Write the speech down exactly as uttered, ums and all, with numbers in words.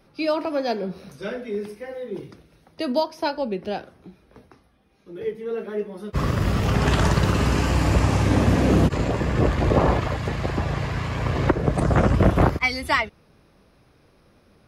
कि अटोमा जानु त्यो बक्साको भित्र यति बेला गाडी पाउँछ अहिले चाहिँ